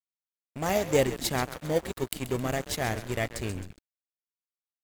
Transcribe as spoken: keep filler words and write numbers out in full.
Mae dher chak maokiko kido marachar gi rateng'.